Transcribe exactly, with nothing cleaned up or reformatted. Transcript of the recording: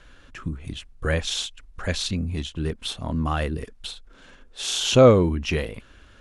to his breast, pressing his lips on my lips. "So, Jane,